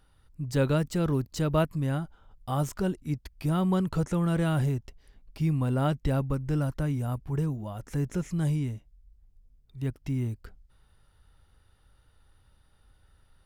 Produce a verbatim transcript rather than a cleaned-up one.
जगाच्या रोजच्या बातम्या आजकाल इतक्या मन खचवणाऱ्या आहेत की मला त्याबद्दल आता यापुढे वाचायचंच नाहीये. व्यक्ती एक